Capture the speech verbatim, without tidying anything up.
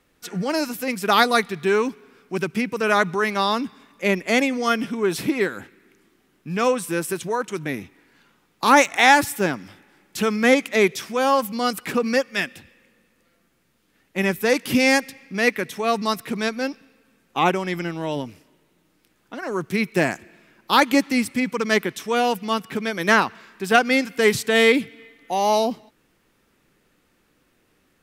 One of the things that I like to do with the people that I bring on, and anyone who is here knows this, that's worked with me, I ask them to make a twelve-month commitment. And if they can't make a twelve-month commitment, I don't even enroll them. I'm going to repeat that. I get these people to make a twelve-month commitment. Now, does that mean that they stay all